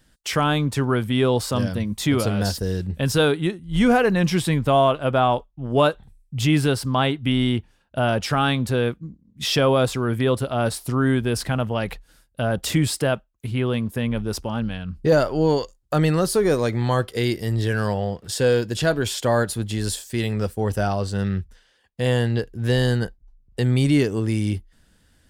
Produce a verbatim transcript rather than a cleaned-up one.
trying to reveal something yeah, to it's us. A method. And so you you had an interesting thought about what Jesus might be uh, trying to show us or reveal to us through this kind of like uh, two-step healing thing of this blind man. Yeah, well, I mean, let's look at like Mark eight in general. So the chapter starts with Jesus feeding the four thousand, and then immediately